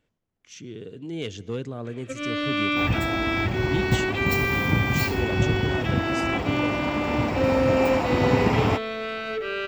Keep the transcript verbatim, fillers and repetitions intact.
či, nie, že do jedla, ale necítil chuť jedla. Nič. Čo bola čokoláda,